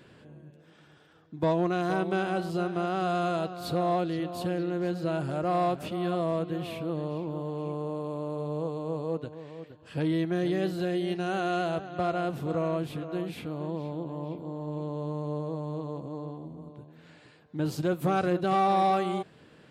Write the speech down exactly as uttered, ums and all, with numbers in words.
با اون همه عظمت سالی تلو زهرا پیاده شد، خیمه زینب برافراشته شد. مثل فردایی